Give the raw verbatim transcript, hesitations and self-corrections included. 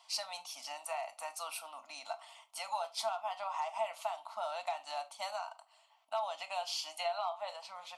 生命体征在在做出努力了。结果吃完饭之后还开始犯困，我就感觉天哪，那我这个时间浪费的是不是